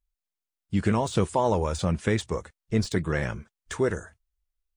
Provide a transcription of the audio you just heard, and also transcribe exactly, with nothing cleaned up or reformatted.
You can also follow us on Facebook, Instagram, Twitter.